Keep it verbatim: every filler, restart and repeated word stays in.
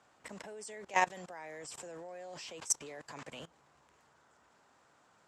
Composer Gavin Bryars for the Royal Shakespeare Company.